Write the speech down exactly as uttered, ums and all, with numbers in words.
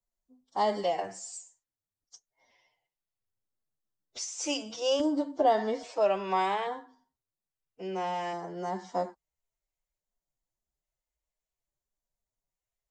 Aliás, seguindo para me formar na, na faculdade.